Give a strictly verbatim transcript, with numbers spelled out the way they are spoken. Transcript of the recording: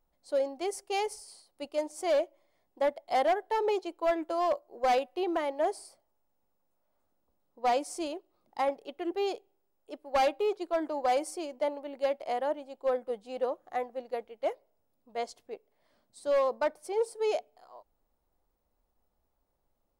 So, in this case we can say that error term is equal to y t minus y c, and it will be, if y t is equal to y c, then we will get error is equal to zero and we will get it a best fit. So, but since we